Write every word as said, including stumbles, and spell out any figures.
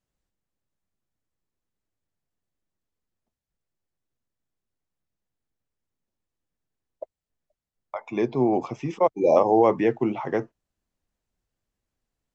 أكلته خفيفة ولا هو بياكل حاجات؟